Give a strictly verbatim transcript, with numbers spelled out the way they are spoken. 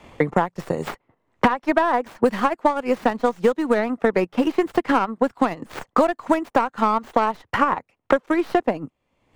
practices. Pack your bags with high-quality essentials you'll be wearing for vacations to come with Quince. Go to quince dot com slash pack for free shipping.